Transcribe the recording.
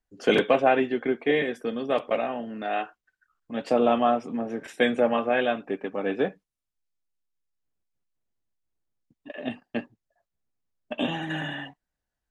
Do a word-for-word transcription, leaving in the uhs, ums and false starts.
Suele pasar y yo creo que esto nos da para una, una charla más, más extensa más adelante, ¿te parece?